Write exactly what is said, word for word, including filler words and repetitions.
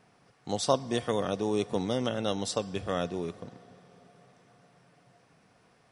مصبح عدوكم، ما معنى مصبح عدوكم؟